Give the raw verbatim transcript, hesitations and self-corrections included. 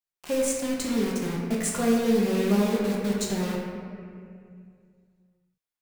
Hasty to meet him, exclaiming in a low temperature.